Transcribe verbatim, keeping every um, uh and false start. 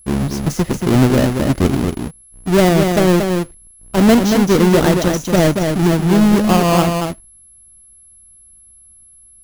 specifically in the work that you do? Yeah, so I mentioned it in what I just said. You know, we are